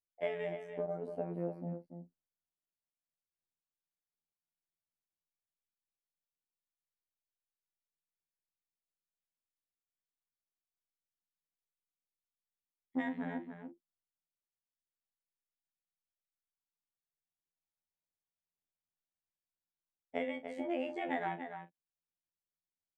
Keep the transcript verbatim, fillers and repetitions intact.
Evet, doğru söylüyorsun. Hı hı. Evet, şimdi iyice merak